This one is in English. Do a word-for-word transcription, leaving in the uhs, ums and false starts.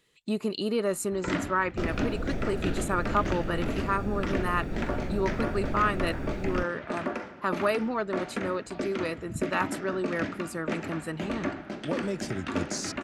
You can eat it as soon as it's ripe, you know, pretty quickly if you just have a couple, but if you have more than that, you will quickly find that you are, um, have way more than what you know what to do with, and so that's really where preserving comes in hand. What makes it a good